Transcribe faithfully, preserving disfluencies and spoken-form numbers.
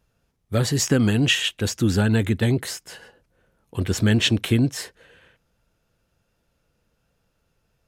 Was ist der Mensch, dass du seiner gedenkst, und des Menschen Kind,